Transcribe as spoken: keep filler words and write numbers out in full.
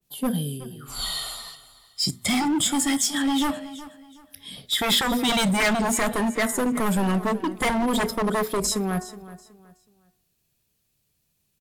J'ai tellement de choses à dire, les gens. Je fais chauffer les D M de certaines personnes quand je n'en peux plus, tellement j'ai trop de réflexions là.